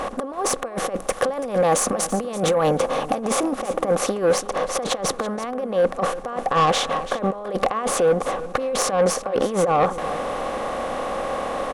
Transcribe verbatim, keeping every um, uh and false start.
The most perfect cleanliness must be enjoined, and disinfectants used, such as permanganate of potash, carbolic acid, Pearson's or Izal,